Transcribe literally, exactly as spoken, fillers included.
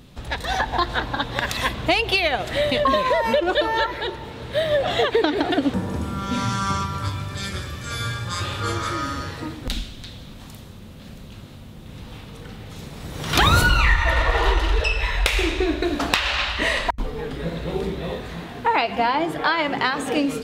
Thank you. All right, guys, I am asking